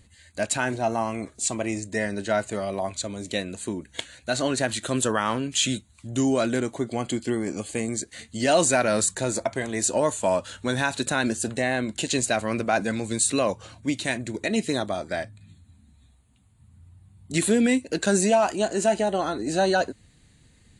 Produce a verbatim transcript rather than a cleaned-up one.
That times how long somebody's there in the drive-thru or how long someone's getting the food. That's the only time she comes around. She do a little quick one, two, three with the things, yells at us because apparently it's our fault. When half the time it's the damn kitchen staff around the back, they're moving slow. We can't do anything about that. You feel me? Because y'all, yeah, it's like y'all don't, it's like y'all...